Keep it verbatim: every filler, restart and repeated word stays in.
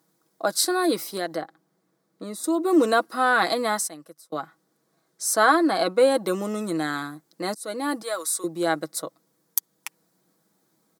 Ochena ye fiada. Nsuo be muna pa enya asenketewa. Saa na ebe ye demu no nyina. Nanso enya ade a osuo bia beto.